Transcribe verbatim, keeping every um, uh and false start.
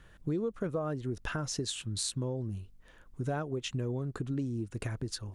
We were provided with passes from Smolny, without which no one could leave the capital.